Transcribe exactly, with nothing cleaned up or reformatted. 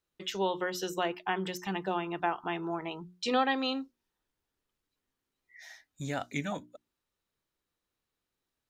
ritual versus like, I'm just kind of going about my morning. Do you know what I mean? Yeah, you know,